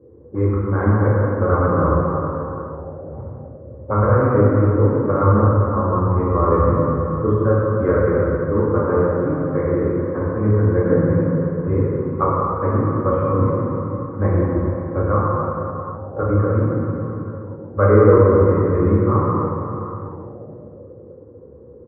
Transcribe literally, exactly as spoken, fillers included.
एक बैंक है बरामद मामला। पकड़ाई व्यक्ति को बरामद सामान के बारे में पूछताछ किया गया तो बताया कि पहले नक्सली संगठन में थे, अब कई वर्षों में नहीं तथा कभी कभी बड़े लोगों से जमीन का